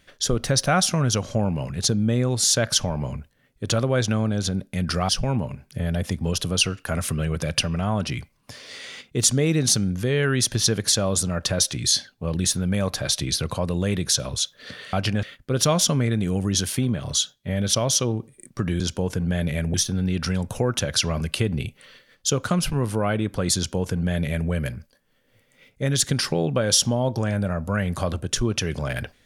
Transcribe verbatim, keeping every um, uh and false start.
So testosterone is a hormone. It's a male sex hormone. It's otherwise known as an androgynous hormone, and I think most of us are kind of familiar with that terminology. It's made in some very specific cells in our testes, well, at least in the male testes. They're called the Leydig cells. But it's also made in the ovaries of females, and it's also produced both in men and women in the adrenal cortex around the kidney. So it comes from a variety of places, both in men and women. And it's controlled by a small gland in our brain called the pituitary gland.